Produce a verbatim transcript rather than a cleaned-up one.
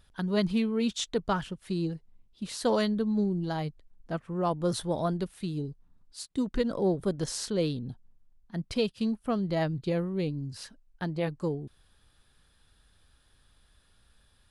and when he reached the battlefield, he saw in the moonlight that robbers were on the field, stooping over the slain, and taking from them their rings and their gold.